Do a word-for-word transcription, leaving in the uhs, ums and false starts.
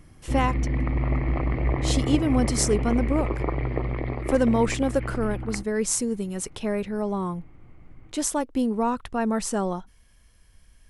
fact, she even went to sleep on the brook, for the motion of the current was very soothing as it carried her along, just like being rocked by Marcella.